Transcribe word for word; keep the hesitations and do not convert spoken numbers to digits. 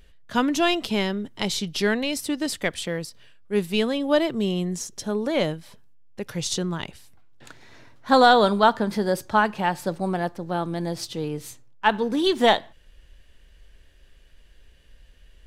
Come join Kim as she journeys through the scriptures, revealing what it means to live the Christian life. Hello, and welcome to this podcast of Woman at the Well Ministries. I believe that